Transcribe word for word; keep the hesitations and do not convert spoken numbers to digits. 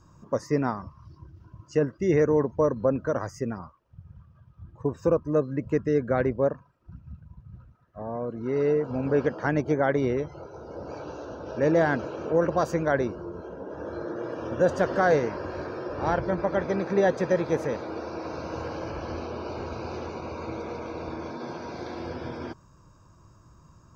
पसीना, चलती है रोड पर बनकर हसीना। खूबसूरत लफ्ज़ लिखे थे एक गाड़ी पर, और ये मुंबई के ठाणे की गाड़ी है। लेलैंड ओल्ड पासिंग गाड़ी, दस चक्का है, आरपीएम पकड़ के निकली अच्छे तरीके से।